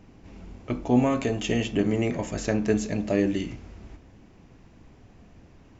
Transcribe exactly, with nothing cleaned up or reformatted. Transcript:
A comma can change the meaning of A sentence entirely